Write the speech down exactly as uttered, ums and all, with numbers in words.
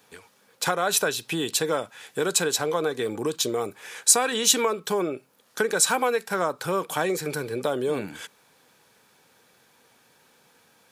잘 아시다시피 제가 여러 차례 장관에게 물었지만 쌀이 이십만 톤 그러니까 사만 헥타가 더 과잉 생산된다면 음.